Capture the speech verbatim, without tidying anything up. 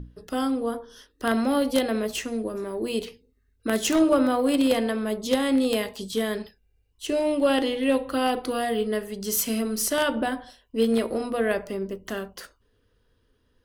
pangwa pamoja na machungwa mawili. Machungwa mawili yana majani ya kijani. Chungwa lililokatwa lina vijisehemu saba vyenye umbo la pembe tatu.